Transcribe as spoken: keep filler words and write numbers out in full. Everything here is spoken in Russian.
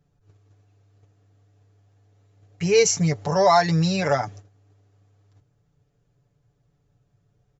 песни про альмира